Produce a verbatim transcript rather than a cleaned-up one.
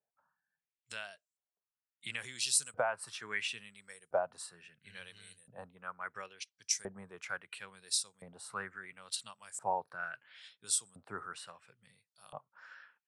that, you know, he was just in a bad situation and he made a bad decision. You know mm-hmm. what I mean? And, and, you know, my brothers betrayed me. They tried to kill me. They sold me into slavery. You know, it's not my fault that this woman threw herself at me. Um,